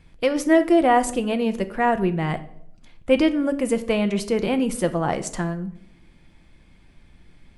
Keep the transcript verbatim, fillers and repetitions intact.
It was no good asking any of the crowd we met. They didn't look as if they understood any civilized tongue.